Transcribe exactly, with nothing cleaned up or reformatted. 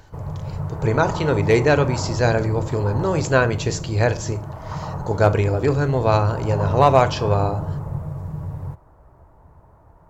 Popri Martinovi Dejdarovi si zahrali vo filme mnohí známi českí herci, ako Gabriela Vilhelmová, Jana Hlaváčová,